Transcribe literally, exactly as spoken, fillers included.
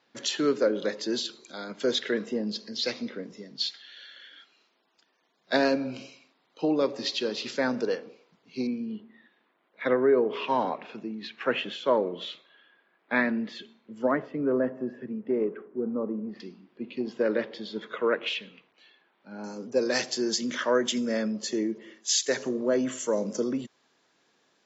two of those letters, uh, First Corinthians and Second Corinthians. Um, Paul loved this church. He founded it. He had a real heart for these precious souls. And writing the letters that he did were not easy, because they're letters of correction. Uh, the letters encouraging them to step away from, to leave